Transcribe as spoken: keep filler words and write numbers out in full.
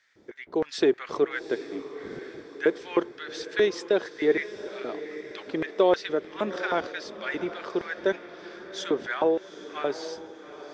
die konsep begroting nie. Dit word bevestig deur die uh, dokumentasie wat aangeheg is by die begroting, sowel as